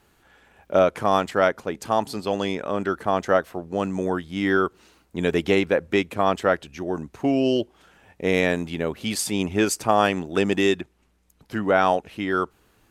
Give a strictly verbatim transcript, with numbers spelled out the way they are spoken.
uh, contract. Klay Thompson's only under contract for one more year. You know, they gave that big contract to Jordan Poole, and, you know, he's seen his time limited throughout here.